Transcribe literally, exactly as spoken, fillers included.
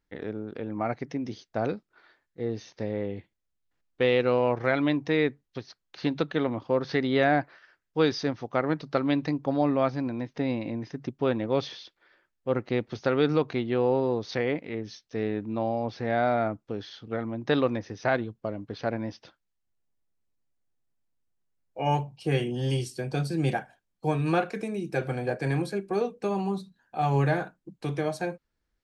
el, el marketing digital, este, pero realmente, pues siento que lo mejor sería, pues, enfocarme totalmente en cómo lo hacen en este, en este tipo de negocios, porque, pues, tal vez lo que yo sé, este, no sea, pues, realmente lo necesario para empezar en esto. Ok, listo. Entonces, mira, con marketing digital, bueno, ya tenemos el producto, vamos, ahora tú te vas a